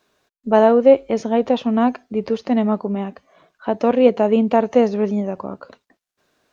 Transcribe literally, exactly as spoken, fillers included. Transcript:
Badaude ezgaitasunak dituzten emakumeak, jatorri eta adin tarte ezberdinetakoak.